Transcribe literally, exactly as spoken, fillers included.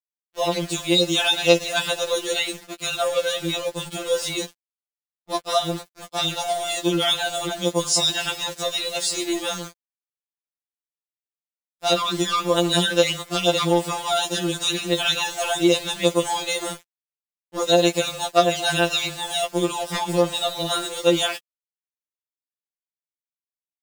ضربت بيدي على يد أحد الرجلين فكان أول أمير كنت الوزير. وقال فقال له يدل على أنه لم يكن صالحا يرتضي لنفسه الإمام. قال والجواب أن هذا إن قاله فهو أدل دليل على أن عليا لم يكن مؤلما، وذلك أن قائل هذا إنما يقول خوفا من الله أن يضيع